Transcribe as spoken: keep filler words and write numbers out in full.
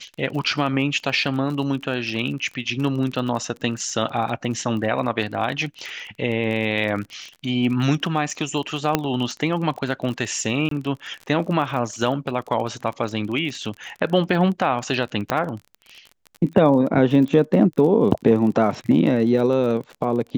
é, ultimamente está chamando muito a gente, pedindo muito a nossa atenção, a atenção dela, na verdade, é, e muito mais que os outros alunos. Tem alguma coisa acontecendo? Tem alguma razão pela qual você está fazendo isso? É bom perguntar. Vocês já tentaram? Então, a gente já tentou perguntar assim, é, e ela fala que